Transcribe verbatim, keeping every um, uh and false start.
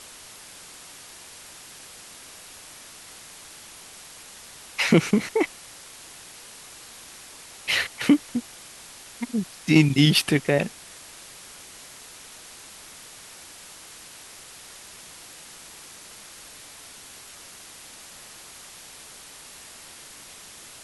Sinistro, cara.